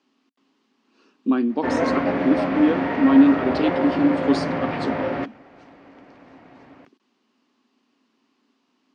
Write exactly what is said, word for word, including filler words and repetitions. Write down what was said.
Mein Boxsack hilft mir, meinen alltäglichen Frust abzubauen.